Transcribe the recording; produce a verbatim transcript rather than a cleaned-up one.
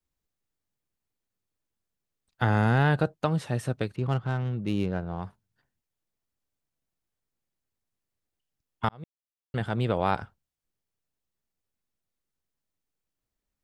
อ่าก็ต้องใช้สเปคที่ค่อนข้างดีกันเนาะอ๋อมีไหมครับมีแบบว่า